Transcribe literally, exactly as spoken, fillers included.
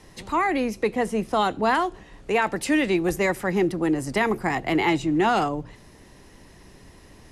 Parties because he thought, well, the opportunity was there for him to win as a Democrat. And as you know,